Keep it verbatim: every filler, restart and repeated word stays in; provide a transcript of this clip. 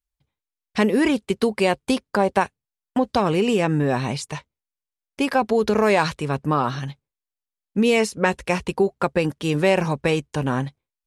Hän yritti tukea tikkaita, mutta oli liian myöhäistä. Tikapuut rojahtivat maahan. Mies mätkähti kukkapenkkiin verho peittonaan.